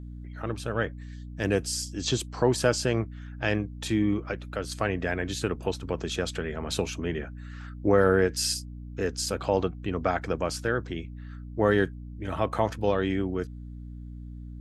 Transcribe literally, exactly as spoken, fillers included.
You're one hundred percent right. And it's it's just processing. And to, I, it's funny, Dan, I just did a post about this yesterday on my social media, where it's, it's, I called it, you know, back of the bus therapy, where you're, you know, how comfortable are you with